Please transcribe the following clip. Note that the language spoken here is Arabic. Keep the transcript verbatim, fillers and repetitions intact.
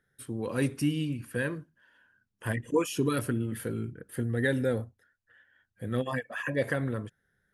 واي تي، فاهم؟ هيخشوا بقى في ال- في ال- في المجال ده، ان هو هيبقى حاجه كامله.